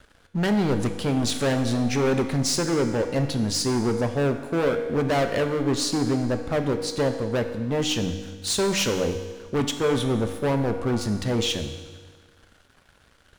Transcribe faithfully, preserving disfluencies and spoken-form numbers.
Many of the king's friends enjoyed a considerable intimacy with the whole court without ever receiving the public stamp of recognition socially, which goes with a formal presentation.